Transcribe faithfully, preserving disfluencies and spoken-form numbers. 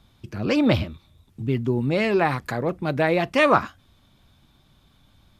מתעלם מהם, בדומה להכרות מדעי הטבע.